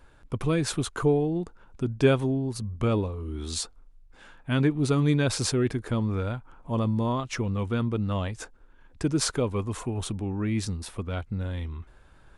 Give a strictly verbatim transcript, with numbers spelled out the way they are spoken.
The place was called the Devil's Bellows, and it was only necessary to come there on a March or November night to discover the forcible reasons for that name.